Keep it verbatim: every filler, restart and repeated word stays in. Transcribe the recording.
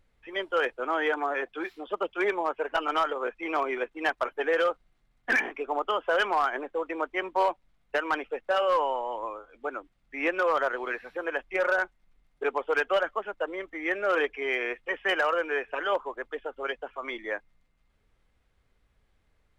cimiento de esto, ¿no? Digamos, nosotros estuvimos acercándonos a los vecinos y vecinas parceleros que, como todos sabemos, en este último tiempo se han manifestado, bueno, pidiendo la regularización de las tierras, pero por sobre todas las cosas también pidiendo de que cese la orden de desalojo que pesa sobre estas familias.